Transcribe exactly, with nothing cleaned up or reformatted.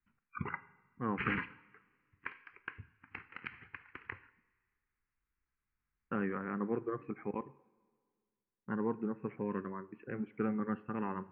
اه فهمت. ايوه ايوه، انا برضو نفس الحوار. انا برضو نفس الحوار، انا ما عنديش اي مشكله ان انا اشتغل على